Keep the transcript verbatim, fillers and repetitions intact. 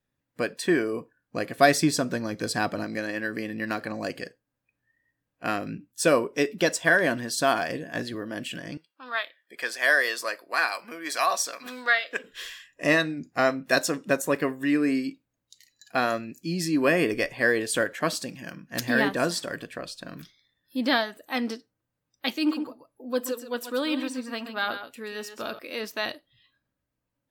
But two, like if I see something like this happen, I'm going to intervene and you're not going to like it. Um, so it gets Harry on his side, as you were mentioning. Right. Because Harry is like, wow, Moody's awesome. Right. And um, that's a that's like a really um, easy way to get Harry to start trusting him. And Harry yes. does start to trust him. He does. And I think what's what's, what's really interesting to think about through this book is that